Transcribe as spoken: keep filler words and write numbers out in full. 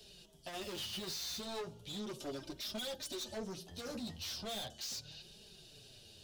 And it's just so beautiful. Like the tracks, there's over thirty tracks